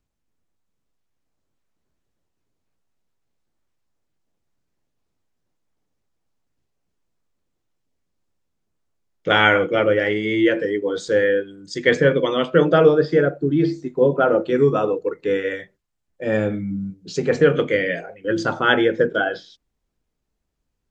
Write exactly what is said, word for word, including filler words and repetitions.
Claro, claro, y ahí ya te digo, es el... sí que es cierto, cuando me has preguntado lo de si era turístico, claro, aquí he dudado porque em, sí que es cierto que a nivel safari, etcétera, es